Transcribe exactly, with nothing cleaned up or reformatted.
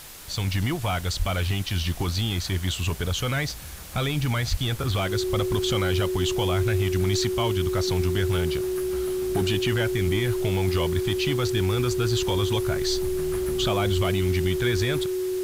São de mil vagas para agentes de cozinha e serviços operacionais, além de mais quinhentas vagas para profissionais de apoio escolar na rede municipal de educação de Uberlândia. O objetivo é atender com mão de obra efetiva as demandas das escolas locais. Os salários variam de mil e trezentos